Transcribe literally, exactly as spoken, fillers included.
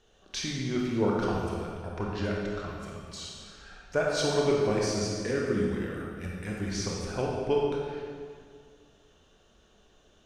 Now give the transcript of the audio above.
to you if you are confident or project confidence. That sort of advice is everywhere in every self-help book,